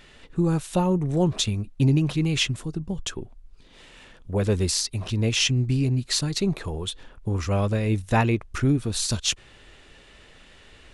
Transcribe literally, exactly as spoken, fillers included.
who are found wanting in an inclination for the bottle. Whether this inclination be an exciting cause, or rather a valid proof of such